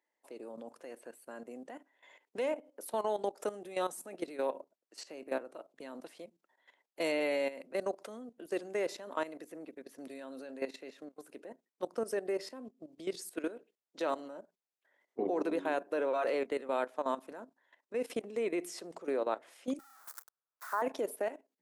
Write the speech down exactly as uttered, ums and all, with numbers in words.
veriyor o noktaya seslendiğinde ve sonra o noktanın dünyasına giriyor şey bir arada bir anda film. Ee, ve noktanın üzerinde yaşayan aynı bizim gibi bizim dünyanın üzerinde yaşayışımız gibi noktanın üzerinde yaşayan bir sürü canlı orada bir hayatları var, evleri var falan filan ve fille iletişim kuruyorlar. Fil herkese